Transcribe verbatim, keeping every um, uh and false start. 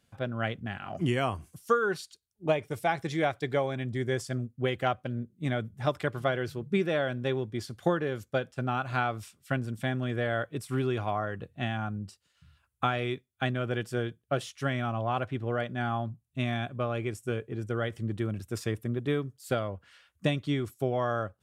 happen right now. Yeah. First, like the fact that you have to go in and do this and wake up and, you know, healthcare providers will be there and they will be supportive, but to not have friends and family there, it's really hard. And I I know that it's a, a strain on a lot of people right now, and but like it's the it is the right thing to do and it's the safe thing to do. So thank you for